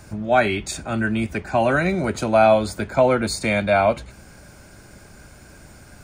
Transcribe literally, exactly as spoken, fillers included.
white underneath the coloring, which allows the color to stand out.